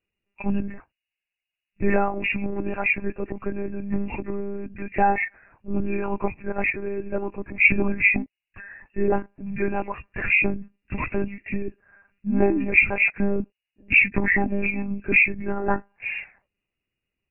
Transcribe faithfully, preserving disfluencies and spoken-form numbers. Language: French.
en un mur. Et là, en chemin, on est rachevé quand on connaît le nombre de, de caches. On est encore plus rachevé, évidemment, quand on chie dans le champ. Et là, de n'avoir personne pour t'indiquer, même ne serait-ce que je suis ton jamais, je me cachais bien là.